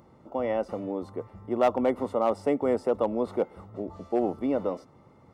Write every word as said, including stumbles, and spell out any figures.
Conhece a música. E lá como é que funcionava? Sem conhecer a tua música, o, o povo vinha dançar?